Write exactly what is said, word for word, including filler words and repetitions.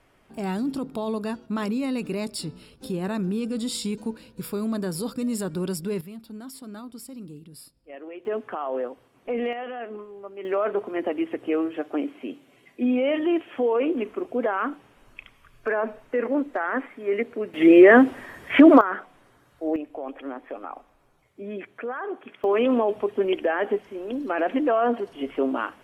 É a antropóloga Maria Alegrete, que era amiga de Chico e foi uma das organizadoras do evento nacional dos seringueiros. Era o Adrian Cowell. Ele era o melhor documentarista que eu já conheci. E ele foi me procurar para perguntar se ele podia filmar o Encontro Nacional. E claro que foi uma oportunidade assim, maravilhosa de filmar.